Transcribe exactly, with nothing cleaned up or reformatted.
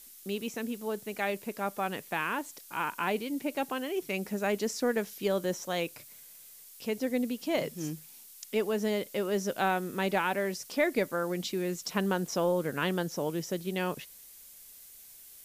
maybe some people would think I would pick up on it fast. I, I didn't pick up on anything because I just sort of feel this like kids are going to be kids. Mm-hmm. It was a, it was um, my daughter's caregiver when she was ten months old or nine months old who said, you know,